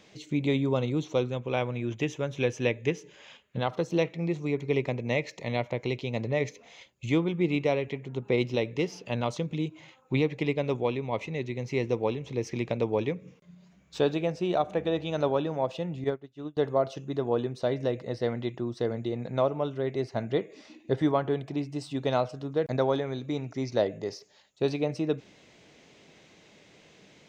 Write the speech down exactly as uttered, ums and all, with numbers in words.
which video you want to use. For example, I want to use this one, so let's select this, and after selecting this we have to click on the next, and after clicking on the next you will be redirected to the page like this. And now simply we have to click on the volume option, as you can see as the volume. So let's click on the volume. So as you can see, after clicking on the volume option, you have to choose that what should be the volume size, like seventy-two, seventy, and normal rate is one hundred. If you want to increase this, you can also do that, and the volume will be increased like this. So as you can see, the